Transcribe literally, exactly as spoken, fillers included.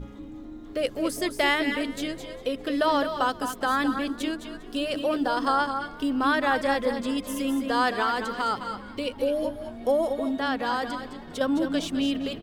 ते उस टैम बिच इक लाहौर पाकिस्तान बिच केह् होंदा हा कि महाराजा रंजीत सिंह दा राज हा ते ओह् ओह् उं'दा राज जम्मू कश्मीर बिच